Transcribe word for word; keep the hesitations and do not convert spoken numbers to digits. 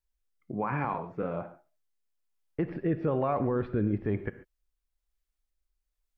Wow. The It's it's a lot worse than you think.